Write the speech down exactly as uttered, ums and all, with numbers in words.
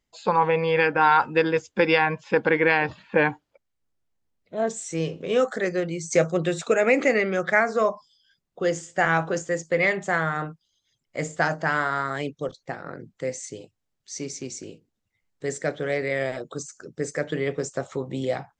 possono venire da delle esperienze pregresse. Eh sì, io credo di sì, appunto, sicuramente nel mio caso questa, questa esperienza è stata importante, sì, sì, sì, sì, per scaturire, quest- per scaturire questa fobia.